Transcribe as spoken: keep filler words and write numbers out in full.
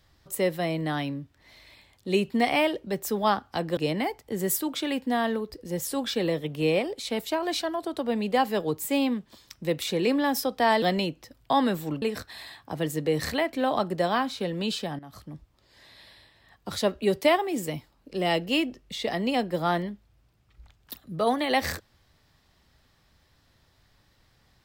צבע עיניים. להתנהל בצורה אגרגנת זה סוג של התנהלות, זה סוג של הרגל שאפשר לשנות אותו במידה ורוצים ובשלים לעשות תהלנית או מבולגליך, אבל זה בהחלט לא הגדרה של מי שאנחנו. עכשיו, יותר מזה, להגיד שאני אגרן, בואו נלך